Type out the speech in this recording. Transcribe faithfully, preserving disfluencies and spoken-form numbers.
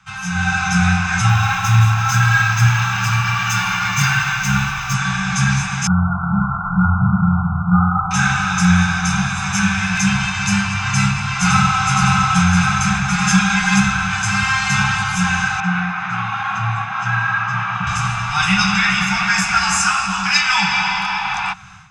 Ali no Grêmio, informa a escalação do Grêmio.